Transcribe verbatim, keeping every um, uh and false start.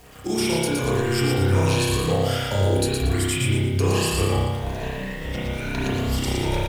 Au chantitre le jour de l'enregistrement, en route pour le studio d'enregistrement.